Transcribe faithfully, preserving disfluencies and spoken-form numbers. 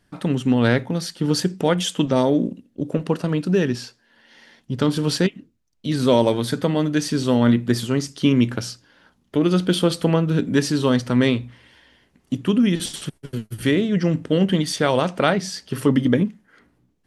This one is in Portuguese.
átomos, moléculas, que você pode estudar o, o comportamento deles. Então, se você isola, você tomando decisão ali, decisões químicas, todas as pessoas tomando decisões também, e tudo isso veio de um ponto inicial lá atrás, que foi o Big Bang,